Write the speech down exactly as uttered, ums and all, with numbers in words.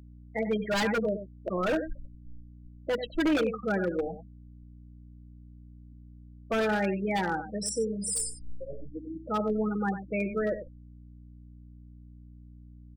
as a driverless car. That's pretty incredible. But uh, yeah, this is probably one of my favorite